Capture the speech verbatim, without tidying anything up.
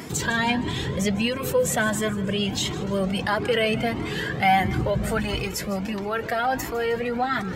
Time the beautiful southern bridge will be operated, and hopefully it will be work out for everyone.